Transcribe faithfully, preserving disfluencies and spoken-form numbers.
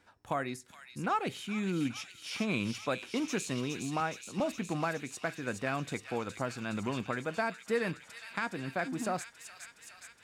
parties. Not a huge change, but interestingly, my, most people might have expected a downtick for the president and the ruling party, but that didn't happen. In fact, we saw